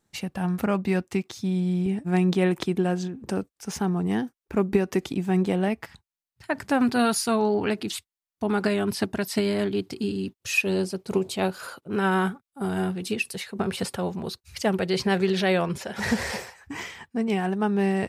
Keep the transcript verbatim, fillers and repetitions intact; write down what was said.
się tam probiotyki, węgielki, dla to, to samo, nie? Probiotyk i węgielek. Tak, tam to są leki pomagające pracy jelit i przy zatruciach na, e, widzisz, coś chyba mi się stało w mózgu. Chciałam powiedzieć nawilżające. No nie, ale mamy